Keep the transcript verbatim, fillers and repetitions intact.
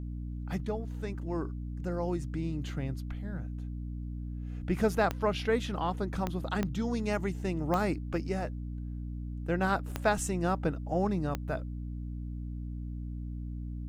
I don't think we're they're always being transparent. Because that frustration often comes with, I'm doing everything right, but yet they're not fessing up and owning up that